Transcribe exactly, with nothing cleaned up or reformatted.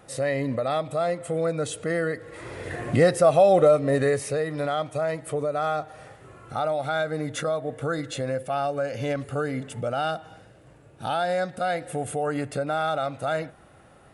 saying, but I'm thankful when the Spirit gets a hold of me this evening. I'm thankful that I I don't have any trouble preaching if I let Him preach. But I I am thankful for you tonight. I'm thankful